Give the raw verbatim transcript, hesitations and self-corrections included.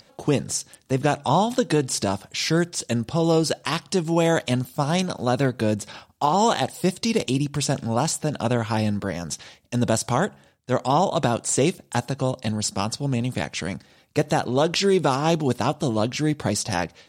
Quince. They've got all the good stuff, shirts and polos, activewear, and fine leather goods, all at fifty to eighty percent less than other high-end brands. And the best part? They're all about safe, ethical, and responsible manufacturing. Get that luxury vibe without the luxury price tag.